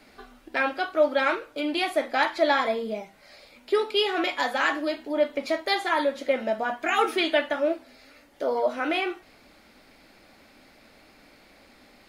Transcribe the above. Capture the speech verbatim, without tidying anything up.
नाम का programme India सरकार चला रही है। क्योंकि हमें आजाद हुए पूरे पिछहत्तर साल हो चुके हैं, मैं बहुत प्राउड फील करता हूँ। तो हमें